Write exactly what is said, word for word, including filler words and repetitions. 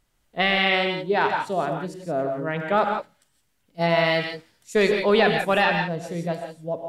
And yeah, so I'm just gonna rank up and show you. Oh yeah, before that, I'm gonna show you guys what